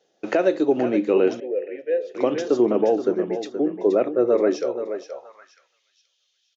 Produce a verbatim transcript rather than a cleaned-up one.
L'arcada que comunica les dues ribes consta d'una volta de mig punt coberta de rajol.